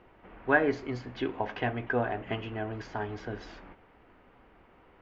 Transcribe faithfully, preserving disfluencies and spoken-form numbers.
Where is Institute of Chemical and Engineering Sciences?